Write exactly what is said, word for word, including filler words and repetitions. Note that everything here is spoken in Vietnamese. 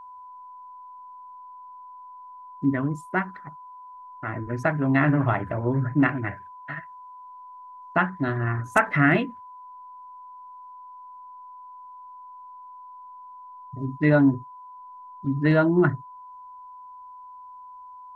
Giống sắc, phải với sắc giống ngã tôi hỏi cháu nặng này. Sắc là sắc thái. Dương, dương mà